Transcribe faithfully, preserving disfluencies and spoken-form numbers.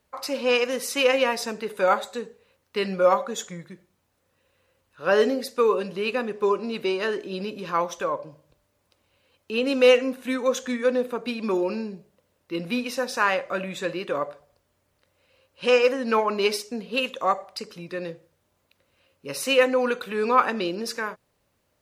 Til havet ser jeg som det første den mørke skygge. Redningsbåden ligger med bunden i vejret inde i havstokken. Indimellem flyver skyerne forbi månen. Den viser sig og lyser lidt op. Havet når næsten helt op til klitterne. Jeg ser nogle klynger af mennesker.